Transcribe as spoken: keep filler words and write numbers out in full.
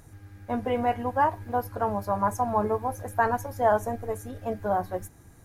En primer lugar, los cromosomas homólogos están asociados entre sí en toda su extensión.